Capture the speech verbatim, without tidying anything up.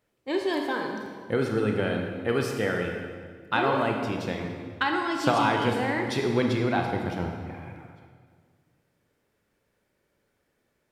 It was really fun. It was really good. It was scary. I don't like teaching. I don't like teaching so I either. Just, when Gia would ask me questions,